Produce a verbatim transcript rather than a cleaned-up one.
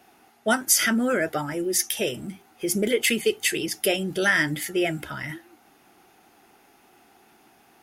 Once Hammurabi was king, his military victories gained land for the empire.